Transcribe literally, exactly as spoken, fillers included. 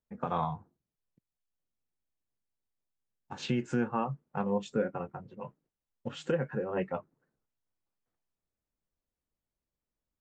かな。あ、シーツー 派あの、おしとやかな感じの。おしとやかではないか。